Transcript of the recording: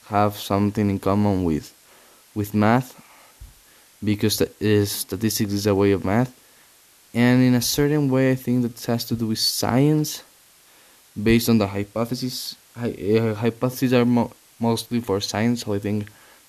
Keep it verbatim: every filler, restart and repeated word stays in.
have something in common with with math, because that is, statistics is a way of math, and in a certain way I think that it has to do with science, based on the hypothesis. Hi, uh, hypotheses are mo mostly for science, so I think